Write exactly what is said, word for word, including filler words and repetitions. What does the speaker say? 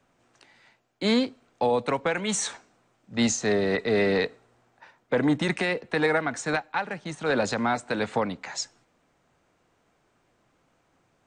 Y otro permiso. Dice, eh, permitir que Telegram acceda al registro de las llamadas telefónicas.